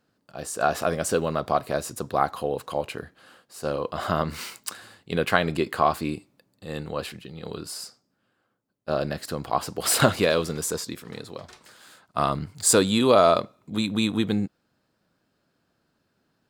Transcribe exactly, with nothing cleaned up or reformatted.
I, I think I said in one of my podcasts, it's a black hole of culture. So, um, you know, trying to get coffee in West Virginia was uh, next to impossible. So yeah, it was a necessity for me as well. Um, so you, uh, we, we, we've been